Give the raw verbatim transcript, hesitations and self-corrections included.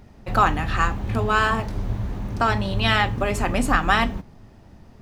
ก่อนนะคะเพราะว่าตอนนี้เนี่ยบริษัทไม่สามารถ